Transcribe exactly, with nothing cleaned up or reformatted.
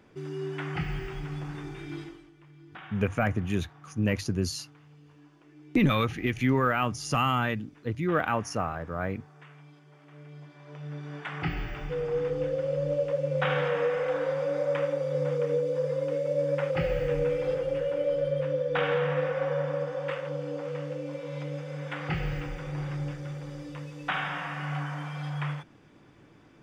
The fact that you're just next to this, you know, if if you were outside, if you were outside, right?